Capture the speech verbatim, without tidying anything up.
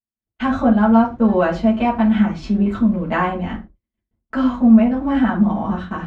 ถ้าคนรอบๆตัวช่วยแก้ปัญหาชีวิตของหนูได้เนี่ยก็คงไม่ต้องมาหาหมออะค่ะ